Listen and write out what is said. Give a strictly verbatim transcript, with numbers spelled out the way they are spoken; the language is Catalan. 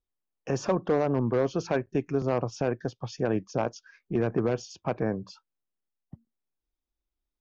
És autor de nombrosos articles de recerca especialitzats i de diverses patents.